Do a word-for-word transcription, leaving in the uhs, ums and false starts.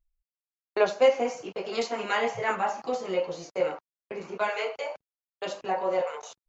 Los peces y pequeños animales eran básicos en el ecosistema, principalmente los placodermos.